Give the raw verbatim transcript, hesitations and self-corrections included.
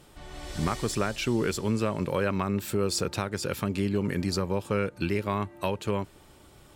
Markus Leitschuh ist unser und euer Mann fürs Tagesevangelium in dieser Woche, Lehrer, Autor.